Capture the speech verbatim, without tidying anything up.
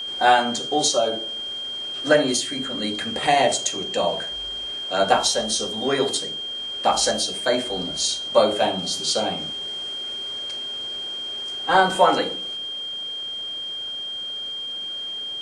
And also, Lenny is frequently compared to a dog. Uh, that sense of loyalty, that sense of faithfulness, both ends the same. And finally,